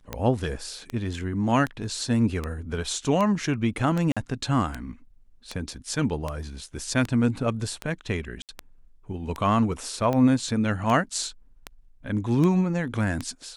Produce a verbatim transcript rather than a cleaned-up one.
For all this, it is remarked as singular that a storm should be coming at the time, since it symbolizes the sentiment of the spectators, who look on with sullenness in their hearts and gloom in their glances.